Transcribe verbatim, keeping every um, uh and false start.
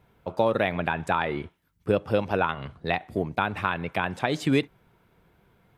แล้วก็แรงบันดาลใจเพื่อเพิ่มพลังและภูมิต้านทานในการใช้ชีวิต